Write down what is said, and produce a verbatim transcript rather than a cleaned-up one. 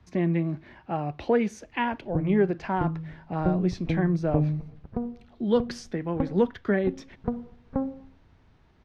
standing uh, place at or near the top, uh, at least in terms of looks. They've always looked great.